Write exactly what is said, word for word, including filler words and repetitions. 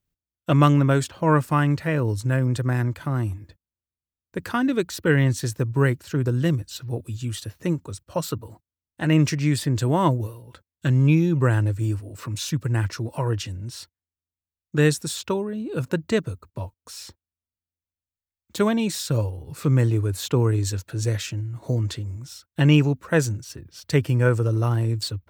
among the most horrifying tales known to mankind. The kind of experiences that break through the limits of what we used to think was possible and introduce into our world a new brand of evil from supernatural origins. There's the story of the Dybbuk box. To any soul familiar with stories of possession, hauntings, and evil presences taking over the lives of